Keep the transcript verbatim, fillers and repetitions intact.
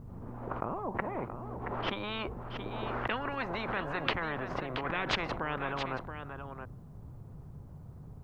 Oh, okay. Oh. Key, key. Illinois' defense didn't carry this team, but without Chase Brown, they don't want to.